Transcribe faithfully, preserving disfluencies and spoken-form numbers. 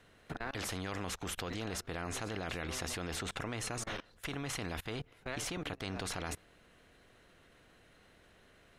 El Señor nos custodia en la esperanza de la realización de sus promesas, firmes en la fe y siempre atentos a las